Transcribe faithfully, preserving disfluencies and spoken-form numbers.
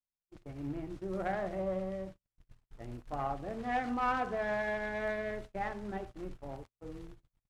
came into her head. Saying, Father and their mother can make me fall through.